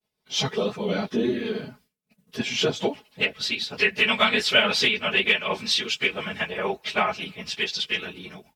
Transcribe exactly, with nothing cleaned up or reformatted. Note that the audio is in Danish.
så glad for at være. Det, det synes jeg er stort. Ja, præcis. Og det, det er nogle gange lidt svært at se, når det ikke er en offensiv spiller, men han er jo klart ligaens bedste spiller lige nu.